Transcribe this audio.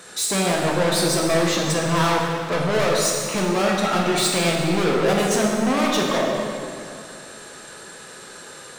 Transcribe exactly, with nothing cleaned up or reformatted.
understand the horse's emotions and how the horse can learn to understand you. And it's a magical